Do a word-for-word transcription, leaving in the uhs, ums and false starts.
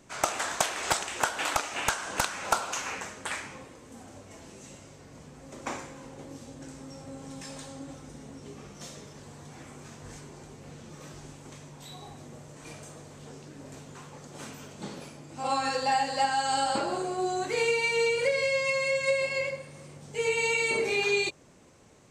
Oh la la, ooh dee dee, dee dee.